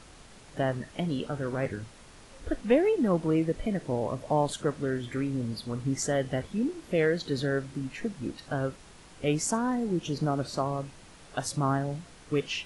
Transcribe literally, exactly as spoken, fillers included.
than any other writer, put very nobly the pinnacle of all Scribbler's dreams when he said that human affairs deserve the tribute of a sigh which is not a sob, a smile which